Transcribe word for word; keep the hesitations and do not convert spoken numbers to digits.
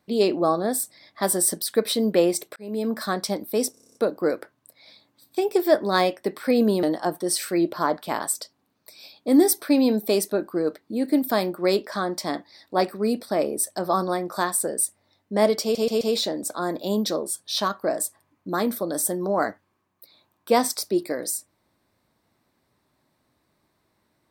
eighty-eight Wellness has a subscription-based premium content Facebook group. Think of it like the premium of this free podcast. In this premium Facebook group, you can find great content like replays of online classes, meditations on angels, chakras, mindfulness, and more, guest speakers,